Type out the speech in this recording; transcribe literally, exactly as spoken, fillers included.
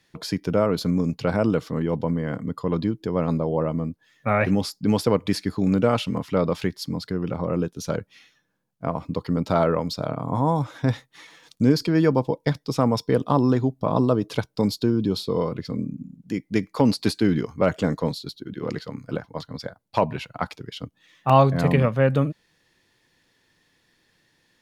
och sitter där och är så muntra heller för att jobba med, med Call of Duty varenda år. Men det måste, det måste ha varit diskussioner där som har flödat fritt, så man skulle vilja höra lite så här, ja, dokumentärer om så här, jaha, nu ska vi jobba på ett och samma spel allihopa, alla vi tretton studios och liksom, det, det är konstig studio, verkligen konstig studio liksom, eller vad ska man säga, publisher, Activision. Ja, tycker um, jag, för de